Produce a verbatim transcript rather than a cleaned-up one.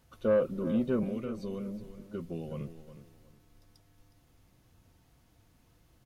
Doktor Luide Modersohn, geboren.